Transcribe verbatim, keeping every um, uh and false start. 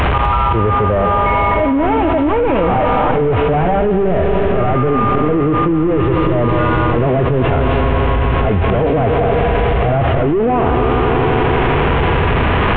Give us that. Good morning, good morning. I will flat out admit, well, I've been somebody who for years has said, I don't like wind tunnels. I don't like it. And I'll tell you why.